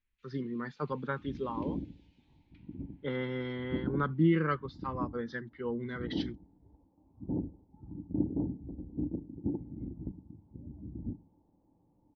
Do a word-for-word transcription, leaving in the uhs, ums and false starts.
simili, ma è stato a Bratislava. E una birra costava per esempio un euro e cinquanta.